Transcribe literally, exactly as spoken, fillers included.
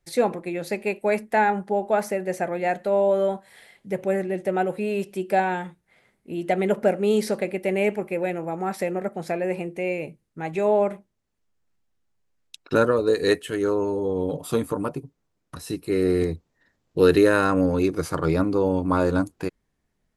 inversión, porque yo sé que cuesta un poco hacer, desarrollar todo, después del del tema logística y también los permisos que hay que tener, porque bueno, vamos a hacernos responsables de gente mayor. Claro, de hecho yo soy informático, así que podríamos ir desarrollando más adelante